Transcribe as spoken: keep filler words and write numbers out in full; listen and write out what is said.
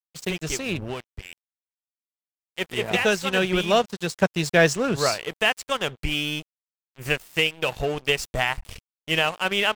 interesting to see. It would be. If, yeah. if because, you know, you be, would love to just cut these guys loose. Right. If that's going to be the thing to hold this back, you know, I mean, I'm